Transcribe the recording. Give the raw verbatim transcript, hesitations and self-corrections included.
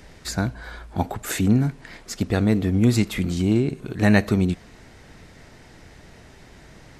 sein en coupe fine, ce qui permet de mieux étudier l'anatomie du